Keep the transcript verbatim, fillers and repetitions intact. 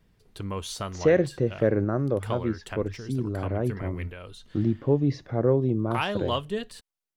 to most sunlight. Certe uh, Fernando havis por si la rajton. Li povis paroli mastre. I loved it.